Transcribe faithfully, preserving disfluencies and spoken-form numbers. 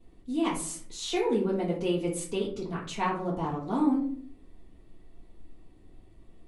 Yes, surely women of David's state did not travel about alone.